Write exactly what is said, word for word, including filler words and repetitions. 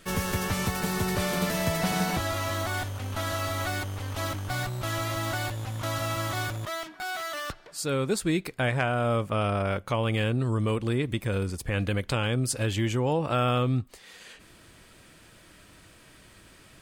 So this week I have uh, calling in remotely because it's pandemic times, as usual. Um,